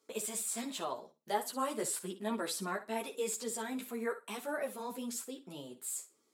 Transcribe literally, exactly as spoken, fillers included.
is essential. That's why the Sleep Number Smart Bed is designed for your ever-evolving sleep needs.